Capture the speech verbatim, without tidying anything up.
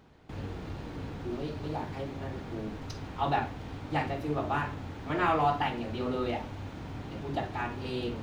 คือไม่ไม่อยากให้นั่นคือเอาแบบอยากจะฟีลแบบว่ามะนาวรอแต่งอย่างเดียวเลยอ่ะเดี๋ยวกูจัดการเอง